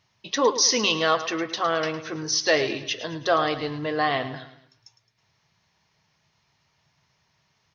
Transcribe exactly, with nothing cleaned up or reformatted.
He taught singing after retiring from the stage and died in Milan.